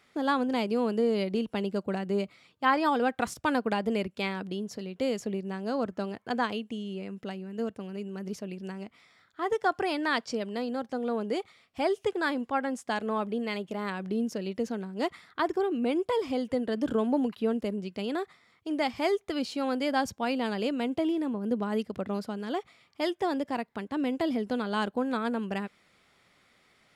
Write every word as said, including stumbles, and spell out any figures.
அதெல்லாம் வந்து நான் எதையும் வந்து டீல் பண்ணிக்கக்கூடாது, யாரையும் அவ்வளோவா ட்ரஸ்ட் பண்ணக்கூடாதுன்னு இருக்கேன் அப்படின்னு சொல்லிட்டு சொல்லியிருந்தாங்க ஒருத்தவங்க. அதான் ஐடி எம்ப்ளாயி வந்து ஒருத்தவங்க வந்து இந்த மாதிரி சொல்லியிருந்தாங்க. அதுக்கப்புறம் என்ன ஆச்சு அப்படின்னா, இன்னொருத்தவங்களும் வந்து ஹெல்த்துக்கு நான் இம்பார்ட்டன்ஸ் தரணும் அப்படின்னு நினைக்கிறேன் அப்படின்னு சொல்லிட்டு சொன்னாங்க. அதுக்கப்புறம் மென்டல் ஹெல்த்துன்றது ரொம்ப முக்கியம்னு தெரிஞ்சுக்கிட்டேன். ஏன்னா இந்த ஹெல்த் விஷயம் வந்து ஏதாவது ஸ்பாயில் ஆனாலே மென்டலி நம்ம வந்து பாதிக்கப்படுறோம். ஸோ அதனால் ஹெல்த்தை வந்து கரெக்ட் பண்ணிட்டா மென்டல் ஹெல்த்தும் நல்லாயிருக்கும்னு நான் நம்புகிறேன்.